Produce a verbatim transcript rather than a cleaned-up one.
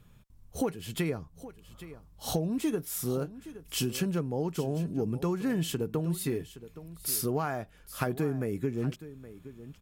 或者是这样，或者是这样，红这个词指称着某种我们都认识的东西，此外还对每个人